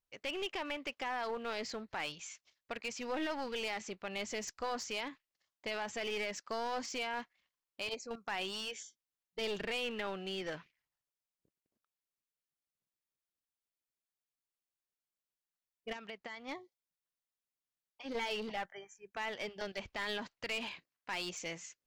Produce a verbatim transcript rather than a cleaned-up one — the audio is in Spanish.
técnicamente cada uno es un país, porque si vos lo googleas y pones Escocia, te va a salir Escocia, es un país del Reino Unido. Gran Bretaña es la isla principal en donde están los tres países